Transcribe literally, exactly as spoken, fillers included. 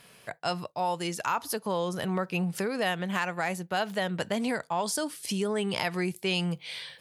of all these obstacles and working through them and how to rise above them. But then you're also feeling everything